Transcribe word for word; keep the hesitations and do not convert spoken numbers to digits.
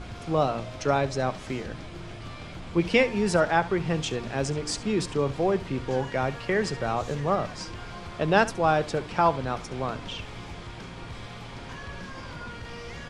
Love drives out fear. We can't use our apprehension as an excuse to avoid people God cares about and loves. And that's why I took Calvin out to lunch.